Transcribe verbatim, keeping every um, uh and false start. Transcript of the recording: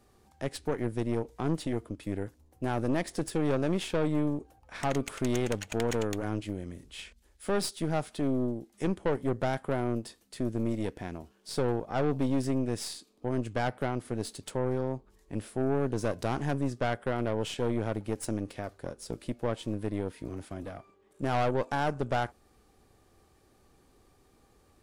export your video onto your computer. Now, the next tutorial, let me show you how to create a border around you image. First, you have to import your background to the media panel. So I will be using this orange background for this tutorial. And for Word that don't have these background, I will show you how to get some in CapCut. So keep watching the video if you want to find out. Now I will add the back